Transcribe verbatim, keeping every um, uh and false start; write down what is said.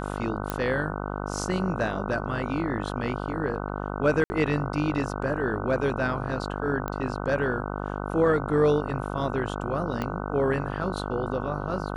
Fieldfare, sing thou that my ears may hear it, whether it indeed is better, whether thou hast heard 'tis better, for a girl in father's dwelling, or in household of a husband.